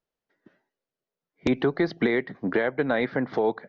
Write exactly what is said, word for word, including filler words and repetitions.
He took his plate, grabbed a knife and fork